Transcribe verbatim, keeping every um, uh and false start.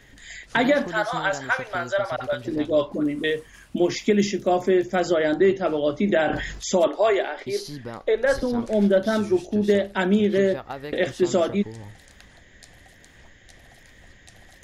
اگر تنها از همین منظر البته نگاه کنیم به مشکل شکاف فزاینده طبقاتی در سالهای اخیر، علت اون عمدتاً رکود عمیق اقتصادی